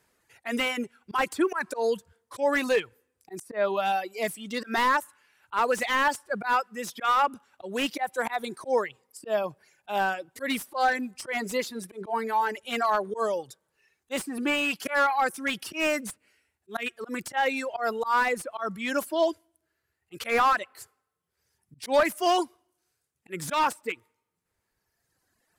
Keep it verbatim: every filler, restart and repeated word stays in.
And then my two-month-old, Corey Lou. And so uh, if you do the math, I was asked about this job a week after having Corey. So uh, pretty fun transition's been going on in our world. This is me, Kara, our three kids. Let, let me tell you, our lives are beautiful and chaotic, joyful and exhausting.